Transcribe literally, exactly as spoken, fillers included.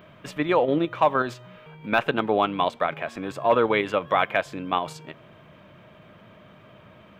This video only covers method number one, mouse broadcasting. There's other ways of broadcasting mouse.